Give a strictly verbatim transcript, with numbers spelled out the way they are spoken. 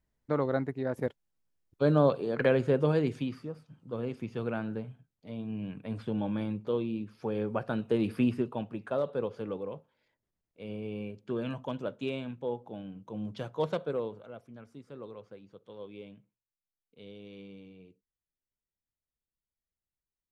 todo lo grande que iba a ser. Bueno, eh, realicé dos edificios, dos edificios grandes en, en su momento y fue bastante difícil, complicado, pero se logró. Eh, tuve unos contratiempos con, con muchas cosas, pero a la final sí se logró, se hizo todo bien. Eh,